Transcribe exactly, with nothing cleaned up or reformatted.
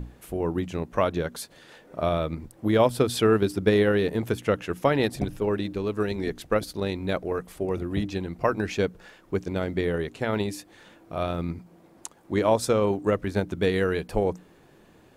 for regional projects. Um, we also serve as the Bay Area Infrastructure Financing Authority, delivering the express lane network for the region in partnership with the nine Bay Area counties. Um, we also represent the Bay Area Toll